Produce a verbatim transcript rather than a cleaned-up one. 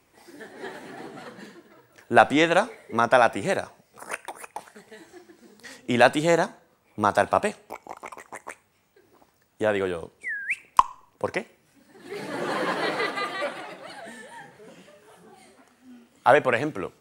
La piedra mata a la tijera. Y la tijera mata el papel. Ya digo yo, ¿por qué? A ver, por ejemplo,